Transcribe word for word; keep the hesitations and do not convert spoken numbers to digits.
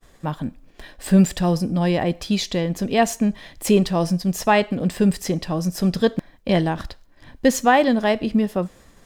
machen. fünftausend neue I T-Stellen zum ersten, zehntausend zum zweiten und fünfzehntausend zum dritten. Er lacht. Bisweilen reibe ich mir ver...